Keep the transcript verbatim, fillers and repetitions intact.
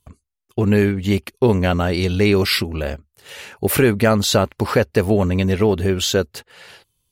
och nu gick ungarna i Leoschule och frugan satt på sjätte våningen i rådhuset